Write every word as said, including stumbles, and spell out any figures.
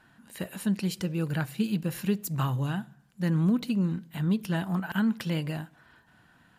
veröffentlichte Biografie über Fritz Bauer, den mutigen Ermittler und Ankläger,